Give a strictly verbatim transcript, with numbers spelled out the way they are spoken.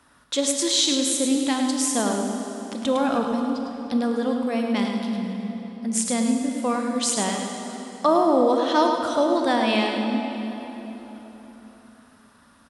Just as she was sitting down to sew, the door opened, and a little gray man came in, and standing before her said, "Oh, how cold I am!"